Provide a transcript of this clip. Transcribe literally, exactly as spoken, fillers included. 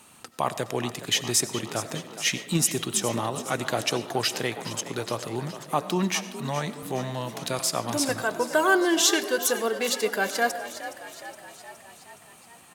partea politică și de securitate și instituțională, adică acel coș trei cunoscut de toată lumea, atunci noi vom putea să avansăm. Domnule Karpov, dar an în șir tot se vorbește că această